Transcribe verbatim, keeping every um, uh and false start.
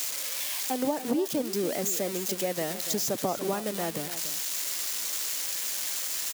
and what we can do as standing together to support one another.